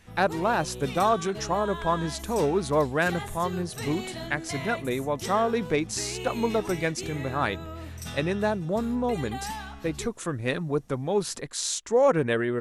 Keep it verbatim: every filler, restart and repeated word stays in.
At last the Dodger trod upon his toes or ran upon his boot accidentally while Charley Bates stumbled up against him behind, and in that one moment they took from him with the most extraordinary